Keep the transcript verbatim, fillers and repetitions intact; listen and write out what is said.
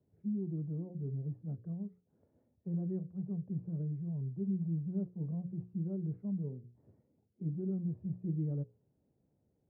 prix Odo d'Or de Maurice Macange. Elle avait représenté sa région en deux mille dix-neuf au Grand Festival de Chambéry. Et de l'un de ses C D à la